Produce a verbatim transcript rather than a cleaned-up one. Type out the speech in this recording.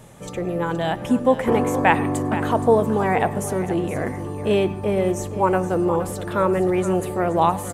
Eastern Uganda, people can expect a couple of malaria episodes a year. It is one of the most common reasons for loss